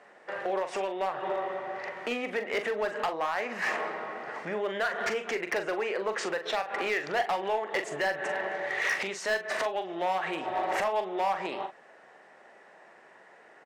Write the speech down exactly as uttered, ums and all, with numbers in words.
O Rasulullah, even if it was alive, we will not take it because the way it looks with the chopped ears, let alone it's dead. He said, فَوَاللَّهِ فَوَاللَّهِ